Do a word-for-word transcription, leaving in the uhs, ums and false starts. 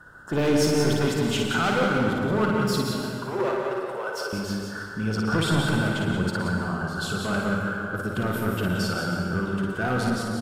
Today, Caesar is based in Chicago and was born in Susan. Grew up in the Quad Cities, and he has a personal connection to what's going on as a survivor of the Darfur genocide in the early two thousands.